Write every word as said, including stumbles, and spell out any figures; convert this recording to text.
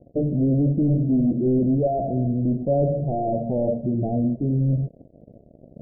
It visited the area in the first half of the nineteenth